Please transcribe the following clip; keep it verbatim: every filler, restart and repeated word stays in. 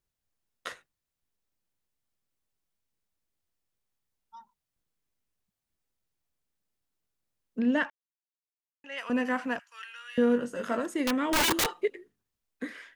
لا، لا، وانا احنا كله يرقص، خلاص يا جماعة والله.